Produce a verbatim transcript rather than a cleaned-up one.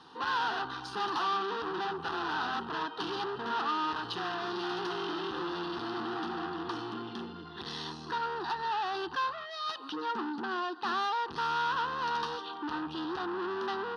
សូមអរលោកតាប្រទានប្រជ័យកងអើយកងខ្ញុំបើតើតើមកគិលនឹង